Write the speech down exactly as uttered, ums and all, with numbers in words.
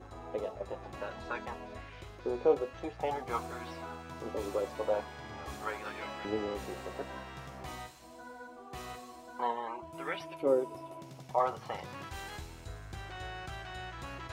Again, okay. That second. So it comes with two standard jokers. And then you guys go back. Regular joker. And the rest of the cards are the same.